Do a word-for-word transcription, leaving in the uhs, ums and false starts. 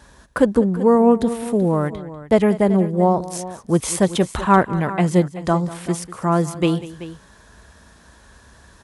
Could the world afford better than a waltz with such a partner as Adolphus Crosbie?